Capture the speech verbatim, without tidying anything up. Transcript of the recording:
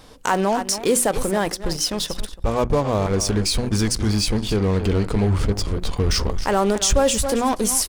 à Nantes et sa première exposition surtout. Par rapport à la sélection des expositions qu'il y a dans la galerie, comment vous faites votre choix ? Alors notre choix justement, il se